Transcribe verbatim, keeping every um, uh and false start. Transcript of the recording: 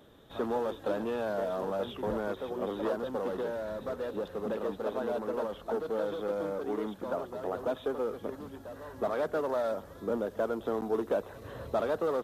Ser molt estranya en les zones arlesianes, però vaja, ja està tot registrat de les copes olímpiques, de la classe de... La regata de la... Bé, que ara ens hem embolicat. La regata de les